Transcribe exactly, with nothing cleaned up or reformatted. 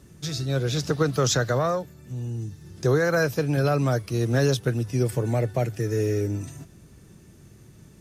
Sí, señores, este cuento se ha acabado. Te voy a agradecer en el alma que me hayas permitido formar parte de,